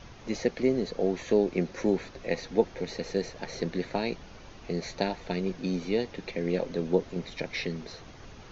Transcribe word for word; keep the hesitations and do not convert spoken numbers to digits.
Discipline is also improved as work processes are simplified and staff find it easier to carry out the work instructions.